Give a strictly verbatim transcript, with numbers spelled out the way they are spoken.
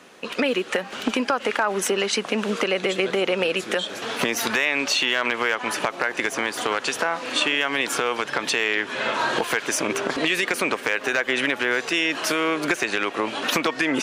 Merită. Din toate cauzele și din punctele de vedere merită. Fiind student și am nevoie acum să fac practică semestrul acesta și am venit să văd cam ce oferte sunt. Eu zic că sunt oferte. Dacă ești bine pregătit, îți găsești de lucru. Sunt optimist.